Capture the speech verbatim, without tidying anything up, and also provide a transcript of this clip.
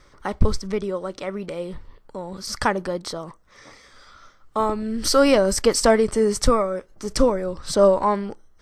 I post a video like every day. Well, this is kind of good, so. Um, so yeah, let's get started to this tutorial. tutorial. So, um,